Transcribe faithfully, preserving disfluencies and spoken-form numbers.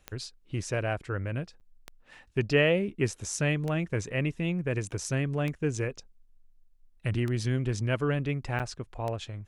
he said after a minute. The day is the same length as anything that is the same length as it. And he resumed his never-ending task of polishing.